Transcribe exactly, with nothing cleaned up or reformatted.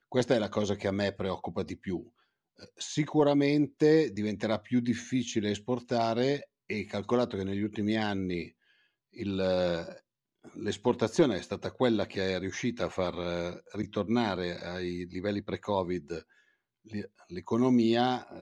Questa è la cosa che a me preoccupa di più. Eh, Sicuramente diventerà più difficile esportare e calcolato che negli ultimi anni il, eh, l'esportazione è stata quella che è riuscita a far eh, ritornare ai livelli pre-Covid li- l'economia,